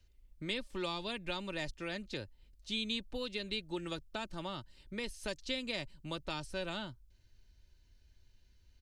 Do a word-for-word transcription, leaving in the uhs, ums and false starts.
में flower drum restaurant च चीनी भोजन दी गुणवत्ता थमां में सच्चें गै मतासर आं।